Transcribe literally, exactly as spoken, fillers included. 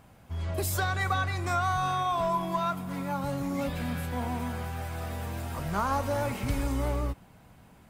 Does anybody know what we are looking for? Another hero.